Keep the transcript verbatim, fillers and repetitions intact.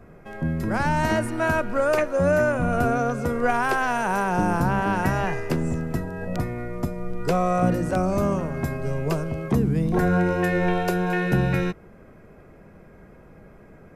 Rise, my brothers, rise. God is on the wandering.